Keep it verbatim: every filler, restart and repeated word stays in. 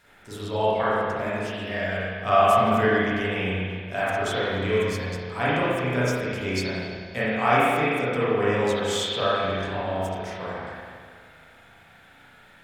This was all part of the plan that he had uh, from the very beginning after starting to deal with these things. I don't think that's the case, and, and I think that the rails are starting to come off the track.